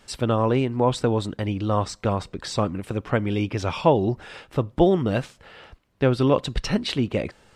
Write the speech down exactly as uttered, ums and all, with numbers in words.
finale, and whilst there wasn't any last gasp excitement for the Premier League as a whole, for Bournemouth there was a lot to potentially get.